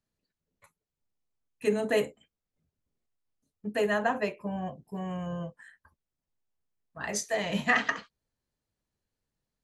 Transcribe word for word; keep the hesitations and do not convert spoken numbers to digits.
Que não tem, não tem nada a ver com, com... Mas tem.